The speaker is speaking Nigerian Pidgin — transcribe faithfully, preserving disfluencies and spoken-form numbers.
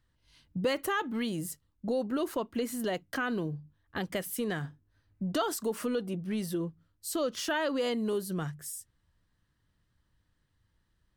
Better breeze go blow for places like Kano and Katsina. Dust go follow the breeze, oh, so try wear nose masks.